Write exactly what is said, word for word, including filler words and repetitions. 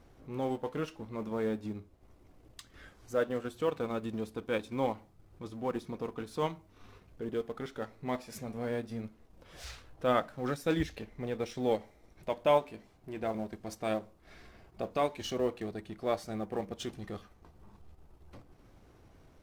новую покрышку на два и один. Задняя уже стертая на один девяносто пять, но в сборе с мотор-колесом придет покрышка Maxxis на два и один. Так, уже с Алишки мне дошло топталки. Недавно вот их поставил. Топталки широкие, вот такие классные на промподшипниках.